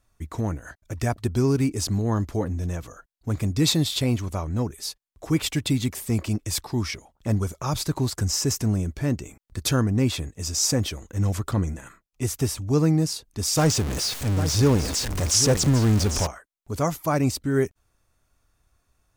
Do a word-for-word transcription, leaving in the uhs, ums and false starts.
Corner, adaptability is more important than ever. When conditions change without notice, quick strategic thinking is crucial, and with obstacles consistently impending, determination is essential in overcoming them. It's this willingness, decisiveness, and resilience that sets Marines apart. With our fighting spirit,